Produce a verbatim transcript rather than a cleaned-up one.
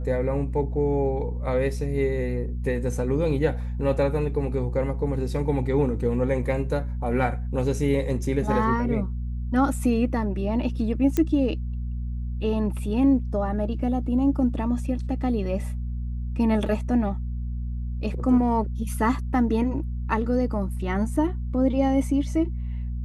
te hablan un poco, a veces eh, te, te saludan y ya, no tratan de como que buscar más conversación como que uno, que a uno le encanta hablar. No sé si en Chile será así Claro. también. No, sí, también. Es que yo pienso que en sí, en toda América Latina encontramos cierta calidez, que en el resto no. Es Total. como quizás también algo de confianza, podría decirse,